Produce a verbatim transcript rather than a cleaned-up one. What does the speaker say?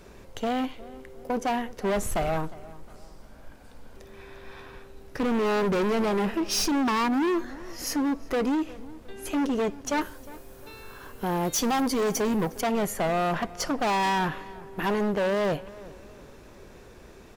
이렇게 꽂아 두었어요. 그러면 내년에는 훨씬 많은 수국들이 생기겠죠? 어, 지난주에 저희 목장에서 합초가 많은데